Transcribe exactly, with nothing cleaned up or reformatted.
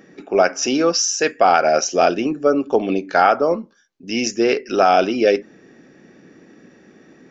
Artikulacio separas la lingvan komunikadon disde la aliaj.